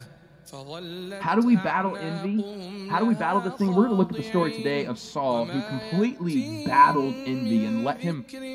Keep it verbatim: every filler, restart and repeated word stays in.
How do we battle envy? How do we battle this thing? We're going to look at the story today of Saul, who completely battled envy and let him